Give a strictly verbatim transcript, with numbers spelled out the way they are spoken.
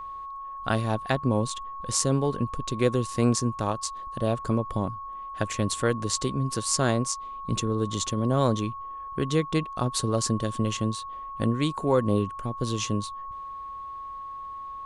I have, at most, assembled and put together things and thoughts that I have come upon, have transferred the statements of science into religious terminology, rejected obsolescent definitions, and re-coordinated propositions